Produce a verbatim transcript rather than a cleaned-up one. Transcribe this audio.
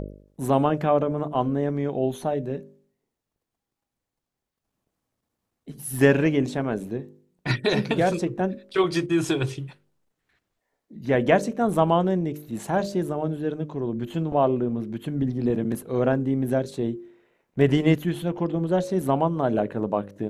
zaman kavramını anlayamıyor olsaydı hiç zerre gelişemezdi. Çünkü gerçekten Çok ciddi söyledin. ya gerçekten zamana endeksliyiz. Her şey zaman üzerine kurulu. Bütün varlığımız, bütün bilgilerimiz, öğrendiğimiz her şey, medeniyeti üstüne kurduğumuz her şey zamanla alakalı baktığımız.